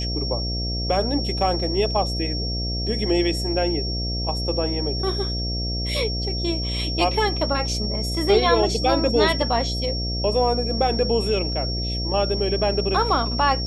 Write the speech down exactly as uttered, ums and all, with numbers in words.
kurbağa. Ben dedim ki kanka niye pasta yedin? Diyor ki meyvesinden yedim. Pastadan yemedim. Çok iyi. Ya Abi, kanka bak şimdi sizin yanlışlığınız nerede başlıyor? O zaman dedim ben de bozuyorum kardeşim. Madem öyle ben de bırakayım. Ama bak